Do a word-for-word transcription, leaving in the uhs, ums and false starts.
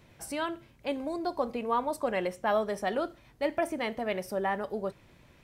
En Mundo continuamos con el estado de salud del presidente venezolano Hugo